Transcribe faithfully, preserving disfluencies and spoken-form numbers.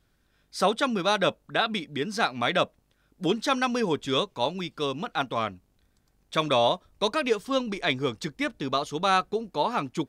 sáu trăm mười ba đập đã bị biến dạng mái đập, bốn trăm năm mươi hồ chứa có nguy cơ mất an toàn. Trong đó, có các địa phương bị ảnh hưởng trực tiếp từ bão số ba cũng có hàng chục